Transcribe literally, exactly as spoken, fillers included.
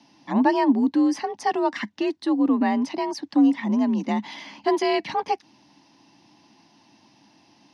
양방향 모두 삼 차로와 갓길 쪽으로만 차량 소통이 가능합니다. 현재 평택